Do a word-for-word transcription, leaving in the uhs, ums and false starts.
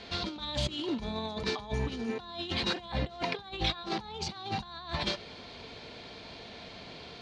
มาสีหมอกออกวิ่งไปกระโดดไกลข้ามไปชายป่า